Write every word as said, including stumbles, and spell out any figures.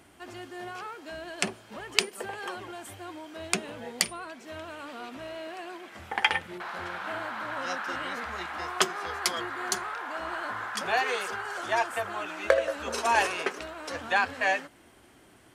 De dragă, băgiță, blăstămul meu, pagea meu. Mary, ia că mă-l veniți după are, dacă